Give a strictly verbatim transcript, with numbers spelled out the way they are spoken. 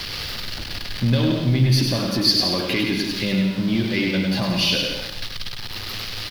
No municipalities are located in New Avon Township.